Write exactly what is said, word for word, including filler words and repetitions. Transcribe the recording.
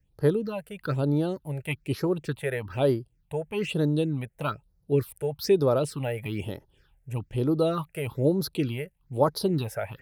फेलुदा की कहानियाँ उनके किशोर चचेरे भाई तोपेश रंजन मित्रा उर्फ तोप्से द्वारा सुनाई गई हैं, जो फेलुदा के होम्स के लिए वाटसन जैसा है।